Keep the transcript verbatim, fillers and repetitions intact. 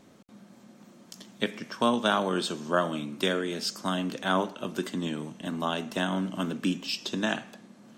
After twelve hours of rowing, Darius climbed out of the canoe and lied down on the beach to nap.